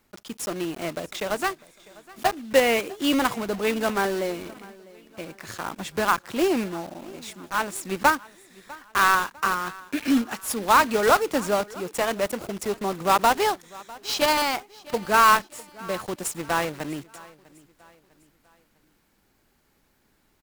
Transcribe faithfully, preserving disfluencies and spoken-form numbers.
קיצוני בהקשר הזה. ואם אנחנו מדברים גם על ככה משבר האקלים או שמירה על הסביבה, הצורה הגיאולוגית הזאת יוצרת בעצם חומציות מאוד גבוהה באוויר, שפוגעת באיכות הסביבה היוונית.